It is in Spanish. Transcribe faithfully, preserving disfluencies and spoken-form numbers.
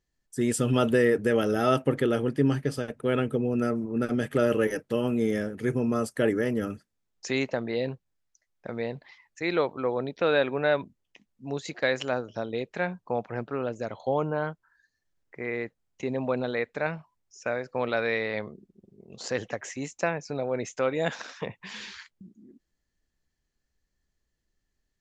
Sí, son más de, de baladas porque las últimas que sacó eran como una, una mezcla de reggaetón y eh, ritmos más caribeños. Sí, también, también. Sí, lo, lo bonito de alguna música es la, la letra, como por ejemplo las de Arjona, que tienen buena letra, ¿sabes? Como la de, no sé, El taxista, es una buena historia.